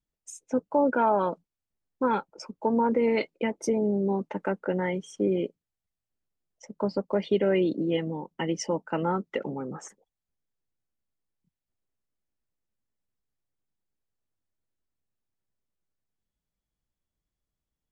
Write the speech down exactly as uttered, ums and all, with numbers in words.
そこが、まあ、そこまで家賃も高くないし、そこそこ広い家もありそうかなって思いますね。